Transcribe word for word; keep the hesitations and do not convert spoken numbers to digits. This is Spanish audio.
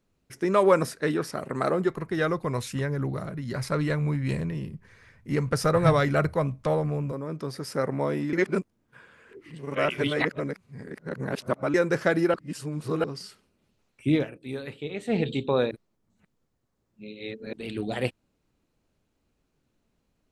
Este, y no, bueno, ellos armaron, yo creo que ya lo conocían el lugar y ya sabían muy bien y, y empezaron a bailar con todo mundo, ¿no? Entonces se armó ahí. Podían dejar ir a un solos. Qué divertido. Es que ese es el tipo de, de- de lugares